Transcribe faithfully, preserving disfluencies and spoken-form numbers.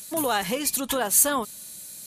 A reestruturação